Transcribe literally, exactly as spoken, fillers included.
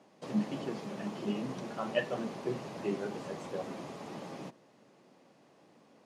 Dem Griechischen entlehnt und kann etwa mit Briefträger übersetzt werden.